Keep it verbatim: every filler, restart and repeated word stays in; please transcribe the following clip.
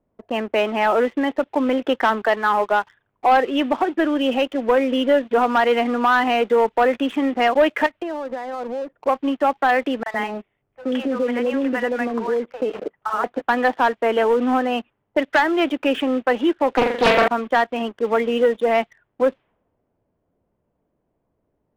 Campaign है और उसमें सबको मिल के काम करना होगा। और ये बहुत ज़रूरी है कि वर्ल्ड लीडर्स जो हमारे रहनुमा है, जो पॉलिटिशियंस है, वो इकट्ठे हो जाए और वो इसको अपनी टॉप प्रायोरिटी बनाएं। क्योंकि जो मिलेनियम डेवलपमेंट गोल्स थे आज से पंद्रह साल पहले, उन्होंने सिर्फ प्राइमरी एजुकेशन पर ही फोकस किया। हम चाहते हैं कि वर्ल्ड लीडर्स जो है वो